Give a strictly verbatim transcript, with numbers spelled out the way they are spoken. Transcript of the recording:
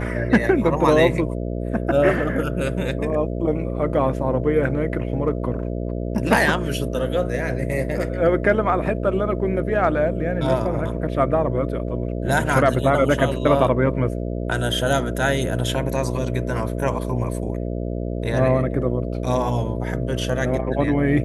يعني يعني ده انت حرام لو عليك. قاصد اصلا اجعص عربيه هناك الحمار الكر. لا يا عم مش الدرجات دي يعني. انا بتكلم على الحته اللي انا كنا فيها على الاقل، يعني الناس طبعا هناك اه. ما كانش عندها عربيات يعتبر، لا يعني احنا الشارع عندنا هنا بتاعنا ما ده كان شاء فيه ثلاث الله. عربيات مثلا. انا الشارع بتاعي انا الشارع بتاعي صغير جدا على فكره، واخره مقفول اه، وانا يعني. كده برضه. اه بحب الشارع جدا وان يعني. واي